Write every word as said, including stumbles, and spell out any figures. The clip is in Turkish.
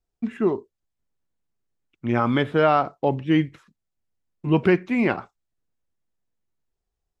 Şu, yani mesela objeyi loop ettin ya,